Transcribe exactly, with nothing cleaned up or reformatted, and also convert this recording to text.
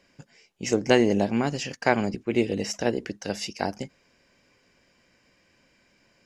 I soldati dell'armata cercarono di pulire le strade più trafficate